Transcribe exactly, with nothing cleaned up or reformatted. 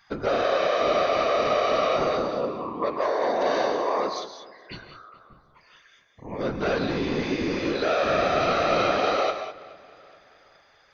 ودليلا